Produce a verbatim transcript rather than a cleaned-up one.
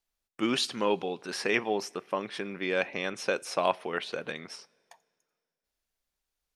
Boost Mobile disables the function via handset software settings.